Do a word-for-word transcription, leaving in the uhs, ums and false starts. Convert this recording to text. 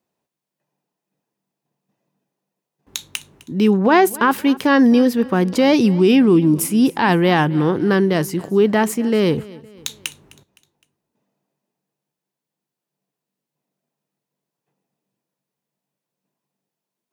The West African Newspaper jẹ́ ìwé ìròyìn tí ààrẹ àná Nnamdi Azikiwe dá sílẹ̀.